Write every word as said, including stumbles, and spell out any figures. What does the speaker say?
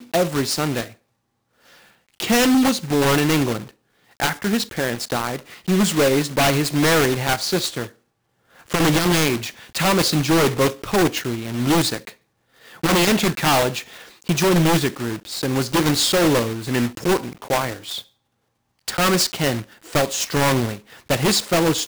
every Sunday. Ken was born in England. After his parents died, he was raised by his married half-sister. From a young age, Thomas enjoyed both poetry and music. When he entered college, he joined music groups and was given solos in important choirs. Thomas Ken felt strongly that his fellow